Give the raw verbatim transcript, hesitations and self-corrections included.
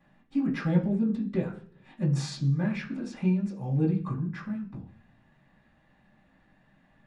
He would trample them to death and smash with his hands all that he couldn't trample.